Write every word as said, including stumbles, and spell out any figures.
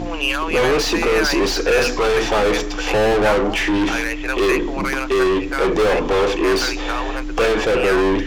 sequence is S nine five four one three eight. The date of birth is ten February